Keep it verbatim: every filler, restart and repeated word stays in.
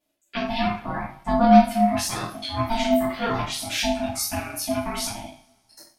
At the airport, the woman threw herself into a vision for college so she could experience university.